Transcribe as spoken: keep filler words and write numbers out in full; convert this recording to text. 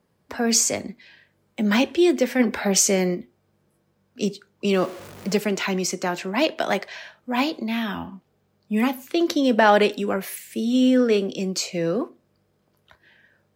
person. It might be a different person each, you know, a different time you sit down to write, but like right now, you're not thinking about it. You are feeling into